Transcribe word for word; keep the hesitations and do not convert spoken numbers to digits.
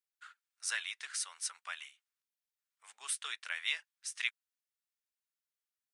залитых солнцем полей. В густой траве стрек...